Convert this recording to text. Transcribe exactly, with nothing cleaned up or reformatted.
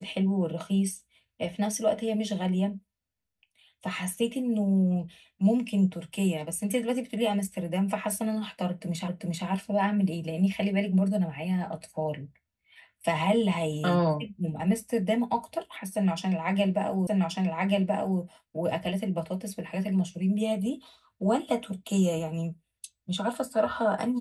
الحلو والرخيص، آآ في نفس الوقت هي مش غالية، فحسيت إنه ممكن تركيا، بس أنتِ دلوقتي بتقولي أمستردام، فحاسة إن أنا احترت مش عارفة مش عارفة بقى أعمل إيه، لإني خلّي بالِك برضه أنا معايا أطفال، فهل آه. هيجذبهم أمستردام أكتر؟ حاسة إنه عشان العجل بقى و إنه عشان العجل بقى و وأكلات البطاطس والحاجات المشهورين بيها دي، والّا تركيا؟ يعني مش عارفة الصراحة أنهي